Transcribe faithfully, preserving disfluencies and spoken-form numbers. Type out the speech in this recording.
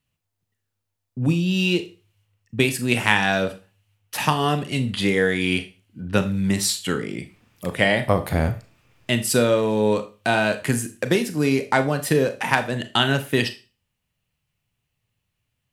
we basically have Tom and Jerry, the mystery. Okay. Okay. And so, uh, because basically, I want to have an unofficial